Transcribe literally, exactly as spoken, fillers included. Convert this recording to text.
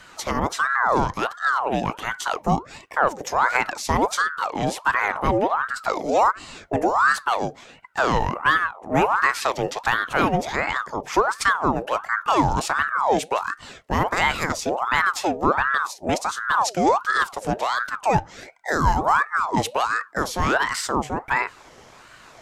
Alternativ og angivet med karakter på, kan du fortryde han er solitude og udspille en vanvittig sted ord, men du har spillet Red setting til dagens her og kurstilbud med gennemgået og så han udspiller. Hvad er det her sin romaner til Women's mister sin menneske efter for det andet du udspiller og så er det så sådan.